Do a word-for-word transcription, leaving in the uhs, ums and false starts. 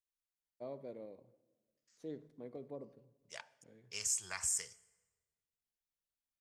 No, pero sí, Michael Porter. Ya, Eh, es la C.